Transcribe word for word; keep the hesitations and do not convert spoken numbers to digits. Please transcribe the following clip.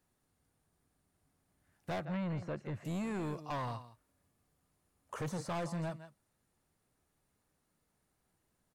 That means that if you are criticizing that